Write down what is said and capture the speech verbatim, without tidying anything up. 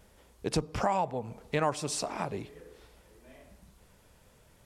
It's a problem in our society.